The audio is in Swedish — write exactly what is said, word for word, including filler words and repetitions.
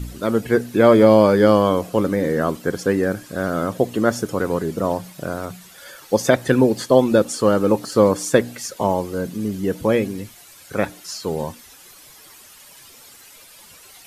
Nej, men pre- ja, ja, jag håller med i allt det du säger. Eh, hockeymässigt har det varit bra. Eh, och sett till motståndet så är väl också sex av nio poäng rätt så